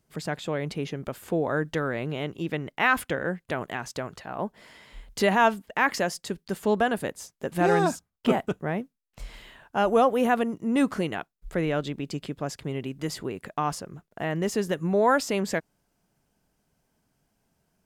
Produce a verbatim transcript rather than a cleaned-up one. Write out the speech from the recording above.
for sexual orientation before, during, and even after Don't Ask, Don't Tell, to have access to the full benefits that veterans yeah. get, right? Uh, well, we have a new cleanup for the L G B T Q plus community this week. Awesome. And this is that more same-sex